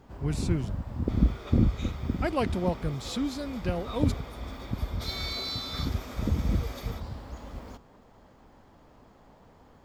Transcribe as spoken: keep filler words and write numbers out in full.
with Susan. I'd like to welcome Susan Del Oso.